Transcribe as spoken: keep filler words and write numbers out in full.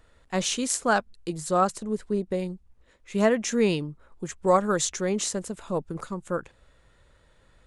As she slept, exhausted with weeping, she had a dream which brought her a strange sense of hope and comfort.